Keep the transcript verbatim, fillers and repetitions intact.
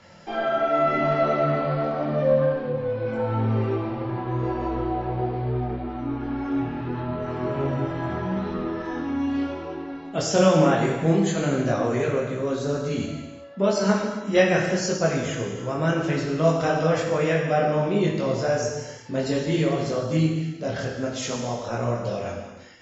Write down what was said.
السلام علیکم شنونده های رادیو آزادی. باز هم یک هفته سپری شد و من فیض‌الله قرداش با یک برنامه تازه از مجله آزادی در خدمت شما قرار دارم.